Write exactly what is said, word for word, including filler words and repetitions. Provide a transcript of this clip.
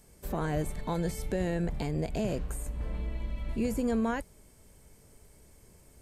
fires on the sperm and the eggs. Using a microscope